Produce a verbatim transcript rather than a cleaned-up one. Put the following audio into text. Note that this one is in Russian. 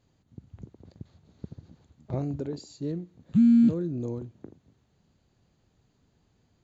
андро семь ноль ноль